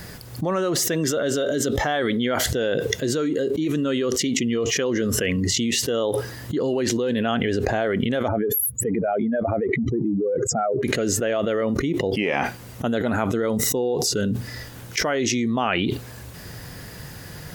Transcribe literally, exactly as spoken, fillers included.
One of those things that as a, as a parent, you have to, as though, even though you're teaching your children things, you still, you're always learning, aren't you, as a parent? You never have it figured out. You never have it completely worked out because they are their own people. Yeah. And they're going to have their own thoughts, and try as you might,